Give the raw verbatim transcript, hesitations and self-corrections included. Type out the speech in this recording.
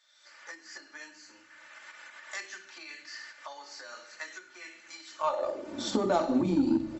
in Saint Vincent, educate ourselves, educate each other, so that we